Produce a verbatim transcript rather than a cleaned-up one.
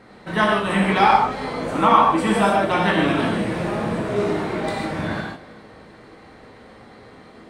दर्जा जो नहीं मिला है ना, विशेष दर्जा मिलना चाहिए।